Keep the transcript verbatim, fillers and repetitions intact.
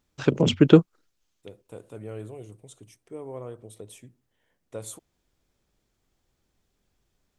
réponse plutôt. T'as, t'as- t'as bien raison et je pense que tu peux avoir la réponse là-dessus. T'as